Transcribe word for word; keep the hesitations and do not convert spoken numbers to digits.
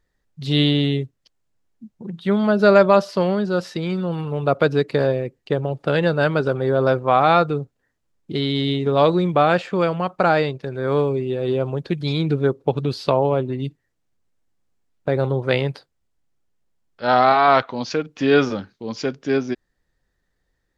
de, de umas elevações assim, não, não dá pra dizer que é, que é montanha, né? Mas é meio elevado. E logo embaixo é uma praia, entendeu? E aí é muito lindo ver o pôr do sol ali, pegando o vento. Ah, com certeza, com certeza.